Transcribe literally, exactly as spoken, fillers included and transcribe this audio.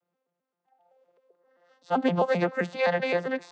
Some people think of Christianity as an